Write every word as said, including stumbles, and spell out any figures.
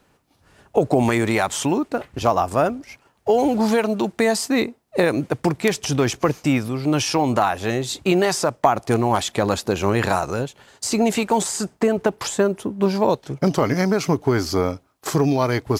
ou com maioria absoluta, já lá vamos, ou um governo do P S D. Porque estes dois partidos, nas sondagens, e nessa parte eu não acho que elas estejam erradas, significam setenta por cento dos votos. António, é a mesma coisa formular a equação